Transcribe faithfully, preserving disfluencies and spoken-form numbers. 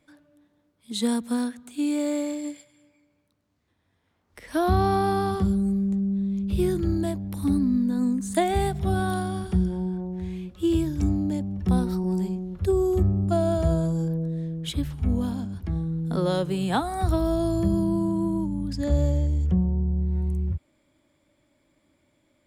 J'appartiens quand il me prend dans ses bras, il me parle tout bas. Je vois la vie en rose.